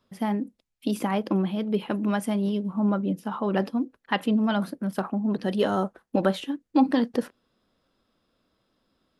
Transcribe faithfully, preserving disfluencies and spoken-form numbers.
مثلا في ساعات امهات بيحبوا مثلا يجوا هما بينصحوا اولادهم، عارفين هما لو نصحوهم بطريقه مباشره ممكن الطفل